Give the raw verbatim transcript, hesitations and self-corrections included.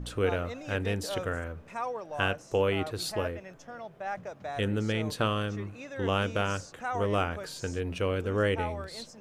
Twitter, and Instagram at Boy You to Sleep. In the meantime, lie back, relax, and enjoy the ratings.